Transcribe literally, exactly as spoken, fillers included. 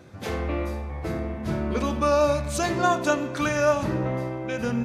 Little bird, sing loud and clear, didn't